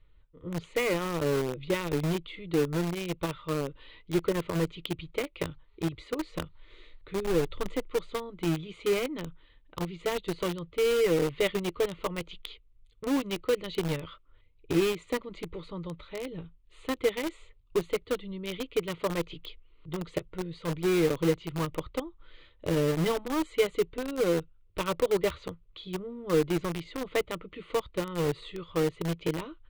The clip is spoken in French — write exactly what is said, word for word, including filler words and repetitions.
On sait, hein, euh, via une étude menée par euh, Yukon Informatique Epitech et Ipsos, que euh, trente-sept pour cent des lycéennes envisagent de s'orienter euh, vers une école informatique ou une école d'ingénieurs. Et cinquante-six pour cent d'entre elles s'intéressent au secteur du numérique et de l'informatique. Donc ça peut sembler euh, relativement important, euh, néanmoins c'est assez peu euh, par rapport aux garçons qui ont euh, des ambitions en fait un peu plus fortes hein, sur euh, ces métiers-là.